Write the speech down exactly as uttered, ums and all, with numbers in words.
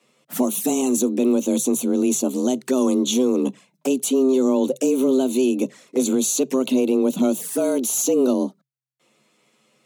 For fans who've been with her since the release of Let Go in June, eighteen-year-old Avril Lavigne is reciprocating with her third single,